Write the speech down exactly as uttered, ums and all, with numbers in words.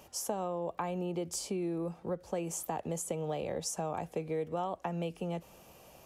So I needed to replace that missing layer. So I figured, well, I'm making a